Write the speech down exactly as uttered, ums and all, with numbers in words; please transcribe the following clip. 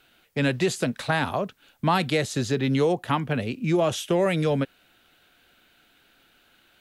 in a distant cloud, my guess is that in your company, you are storing your